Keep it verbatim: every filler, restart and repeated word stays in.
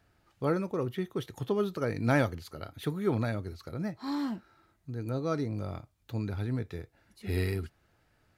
我々の頃は宇宙飛行士って言葉遣いないわけですから、職業もないわけですからね、はい、でガガーリンが飛んで初めてへえ